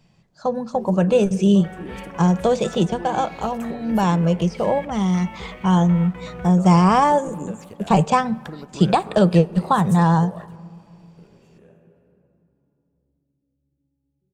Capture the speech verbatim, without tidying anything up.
Không, không có vấn đề gì. À, tôi sẽ chỉ cho các ông bà mấy cái chỗ mà à, à, giá phải chăng, chỉ đắt ở cái khoản à,